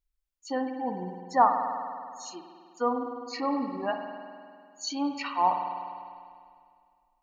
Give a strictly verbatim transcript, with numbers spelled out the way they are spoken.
天父名将，启曾称曰清朝。